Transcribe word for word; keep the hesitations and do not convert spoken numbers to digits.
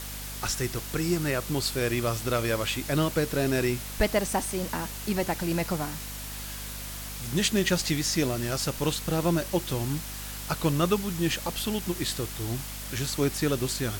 A z tejto príjemnej atmosféry vás zdravia vaši en el pé tréneri Peter Sasín a Iveta Klimeková. V dnešnej časti vysielania sa porozprávame o tom, ako nadobudneš absolútnu istotu, že svoje ciele dosiahneš.